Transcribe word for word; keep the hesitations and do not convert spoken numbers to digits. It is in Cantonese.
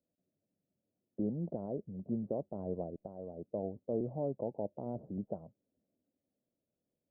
點解唔見咗大圍大圍道對開嗰個巴士站